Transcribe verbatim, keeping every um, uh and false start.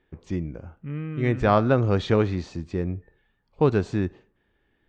近了，嗯，因为只要任何休息时间，或者是